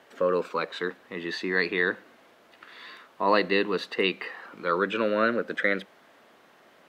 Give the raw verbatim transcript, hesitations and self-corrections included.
photo flexor, as you see right here. All I did was take the original one with the trans